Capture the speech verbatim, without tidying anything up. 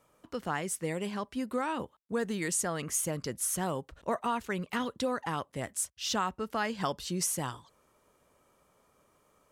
Shopify's there to help you grow. Whether you're selling scented soap or offering outdoor outfits, Shopify helps you sell.